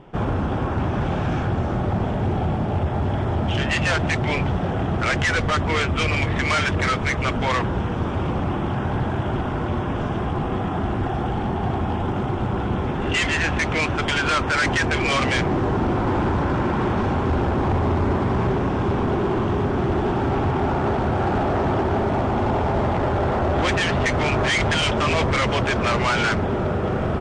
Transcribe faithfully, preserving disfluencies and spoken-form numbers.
шестьдесят секунд. Ракета проходит зону максимальных скоростных напоров. семьдесят секунд. Стабилизация ракеты в норме. восемьдесят секунд. Двигательная установка работает нормально.